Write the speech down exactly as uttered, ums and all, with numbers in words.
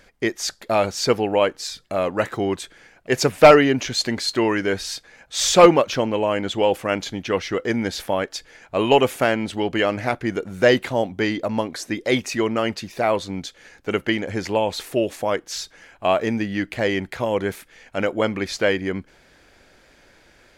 its uh, civil rights uh, record. It's a very interesting story, this. So much on the line as well for Anthony Joshua in this fight. A lot of fans will be unhappy that they can't be amongst the eighty or ninety thousand that have been at his last four fights uh, in the U K, in Cardiff and at Wembley Stadium.